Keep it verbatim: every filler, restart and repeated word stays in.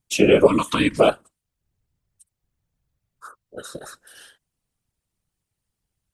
شرير ولا طيب بقى؟